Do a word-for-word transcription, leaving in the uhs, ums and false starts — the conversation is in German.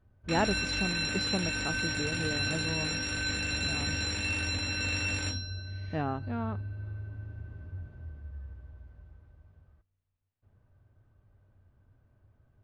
Ja, das ist schon ist schon 'ne krasse Serie. Also, ja. Ja. Ja.